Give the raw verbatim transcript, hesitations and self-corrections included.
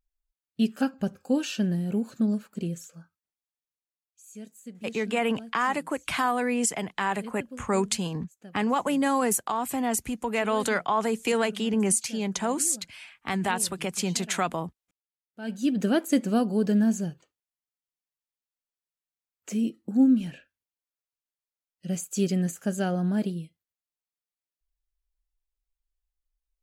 И как подкошенная рухнула в кресло. That you're getting adequate calories and adequate protein. And what we know is often as people get older, all they feel like eating is tea and toast, and that's what gets you into trouble. Погиб двадцать два года назад. Ты умер, растерянно сказала Мария.